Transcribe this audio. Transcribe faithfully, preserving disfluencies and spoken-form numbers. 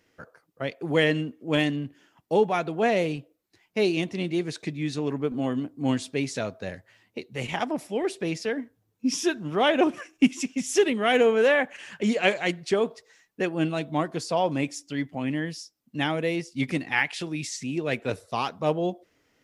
right? When, when, oh, by the way, hey, Anthony Davis could use a little bit more, more space out there. Hey, they have a floor spacer. He's sitting right over, he's, he's sitting right over there. He, I, I joked that when like Marc Gasol makes three pointers nowadays, you can actually see like the thought bubble